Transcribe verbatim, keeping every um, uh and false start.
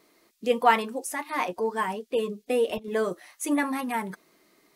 liên quan đến vụ sát hại cô gái tên tê en lờ sinh năm hai nghìn không trăm